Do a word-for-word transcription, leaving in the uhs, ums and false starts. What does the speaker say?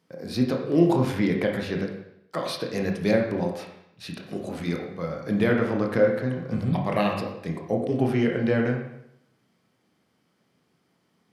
zitten ongeveer, kijk als je de kasten en het werkblad ziet ongeveer op uh, een derde van de keuken. Mm-hmm. De apparaten denk ik ook ongeveer een derde.